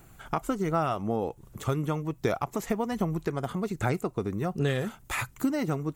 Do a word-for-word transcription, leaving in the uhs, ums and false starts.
앞서 제가 뭐 전 정부 때, 앞서 세 번의 정부 때마다 한 번씩 다 있었거든요. 네. 박근혜 정부